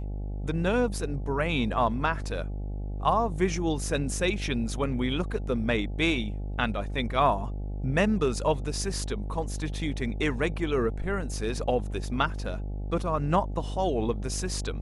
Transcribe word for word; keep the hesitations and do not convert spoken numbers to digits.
The nerves and brain are matter. Our visual sensations when we look at them may be, and I think are, members of the system constituting irregular appearances of this matter, but are not the whole of the system.